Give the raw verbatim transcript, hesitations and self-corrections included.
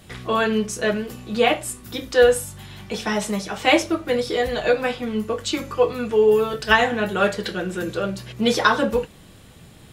Und ähm, jetzt gibt es, ich weiß nicht, auf Facebook bin ich in irgendwelchen Booktube-Gruppen, wo dreihundert Leute drin sind und nicht alle Book